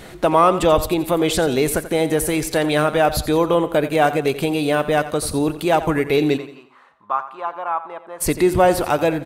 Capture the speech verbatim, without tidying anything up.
तमाम जॉब्स की इन्फॉर्मेशन ले सकते हैं। जैसे इस टाइम यहाँ पे आप स्क्रॉल डाउन करके आके देखेंगे, यहाँ पे आपको स्कोर की आपको डिटेल मिलेगी। बाकी अगर आपने अपने सिटीज़ वाइज अगर